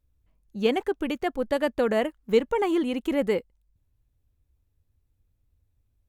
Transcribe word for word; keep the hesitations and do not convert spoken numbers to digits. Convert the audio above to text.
எனக்கு பிடித்த புத்தகத் தொடர் விற்பனையில் இருக்கிறது